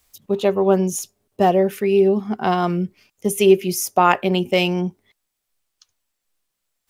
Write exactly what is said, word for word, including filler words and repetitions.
whichever one's better for you, um, to see if you spot anything